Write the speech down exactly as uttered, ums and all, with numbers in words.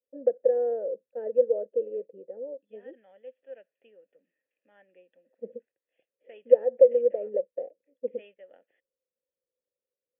Batra Kargil war के लिए थी ना वो यार। नॉलेज तो रखती हो तुम, मान गई तुमको। सही याद करने में टाइम लगता है। सही जवाब।